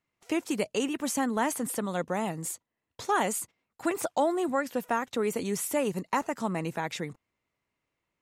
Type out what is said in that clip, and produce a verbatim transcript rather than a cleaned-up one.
fifty to eighty percent less than similar brands. Plus, Quince only works with factories that use safe and ethical manufacturing.